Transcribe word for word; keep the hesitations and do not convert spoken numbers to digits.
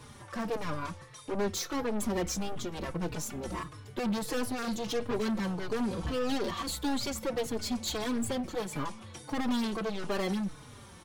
각에 나와 오늘 추가 검사가 진행 중이라고 밝혔습니다. 또 뉴사우스웨일즈 보건당국은 회의 하수도 시스템에서 채취한 샘플에서 코로나십구를 유발하는